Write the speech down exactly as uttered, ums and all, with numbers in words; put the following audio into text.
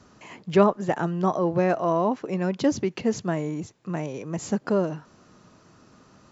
jobs that I'm not aware of, you know, just because my my my circle